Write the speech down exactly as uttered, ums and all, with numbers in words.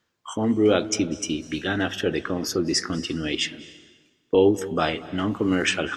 Homebrew activity began after the console discontinuation, both by non-commercial